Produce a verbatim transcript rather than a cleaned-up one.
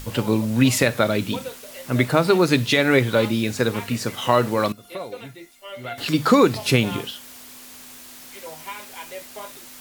It will reset that I D. And because it was a generated I D instead of a piece of hardware on the phone, you actually could change it.